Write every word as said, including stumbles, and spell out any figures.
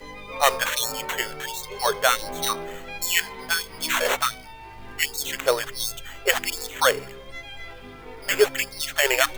of the fee to, to support guns. So, in the system, when the utilities is being free, because people are standing up